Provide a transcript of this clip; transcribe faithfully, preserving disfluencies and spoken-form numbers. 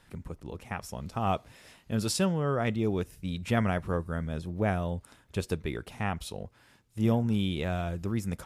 You can put the little capsule on top. And it was a similar idea with the Gemini program as well, just a bigger capsule. The only uh, the reason the